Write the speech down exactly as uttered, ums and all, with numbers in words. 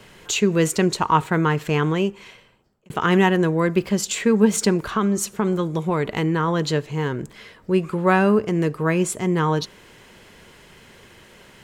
true wisdom to offer my family if I'm not in the Word, because true wisdom comes from the Lord and knowledge of Him. We grow in the grace and knowledge